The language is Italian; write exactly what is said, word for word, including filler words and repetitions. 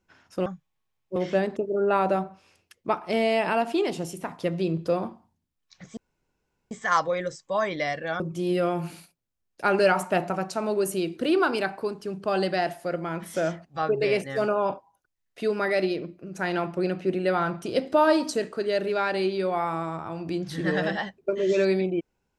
Sono completamente crollata. Ma eh, alla fine, cioè, si sa chi ha vinto? Si sa, poi lo spoiler? Oddio. Allora, aspetta, facciamo così. Prima mi racconti un po' le performance, Va quelle che bene. sono più magari, sai, no, un pochino più rilevanti, e poi cerco di arrivare io a, a un vincitore, secondo quello che mi dici.